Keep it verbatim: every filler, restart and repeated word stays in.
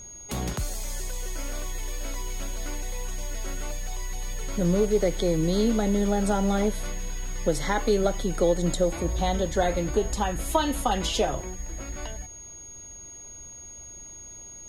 The movie that gave me my new lens on life was Happy Lucky Golden Tofu Panda Dragon Good Time Fun Fun Show.